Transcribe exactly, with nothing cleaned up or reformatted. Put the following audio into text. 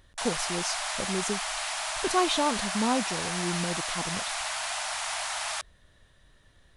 "Of course he is," said Lizzie, "but I shan't have my drawing-room made a cabinet."